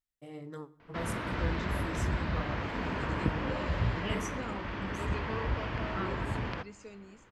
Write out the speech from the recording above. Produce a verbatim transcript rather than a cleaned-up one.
É, não vai ser tão difícil igual. É, Esse não, você colocou uma nutricionista